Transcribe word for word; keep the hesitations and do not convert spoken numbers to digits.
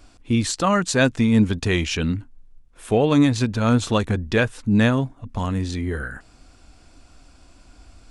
He starts at the invitation, falling as it does like a death knell upon his ear.